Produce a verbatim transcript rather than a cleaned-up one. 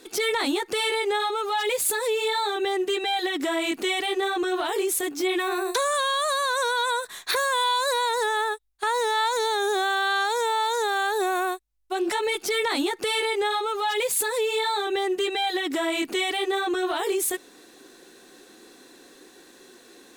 चढ़ाइया तेरे नाम वाली साइया, मेहंदी में लगाई तेरे नाम वाली सजना। पंगा में चढ़ाइया तेरे नाम वाली साइया, मेहंदी में लगाई तेरे नाम वाली सजना।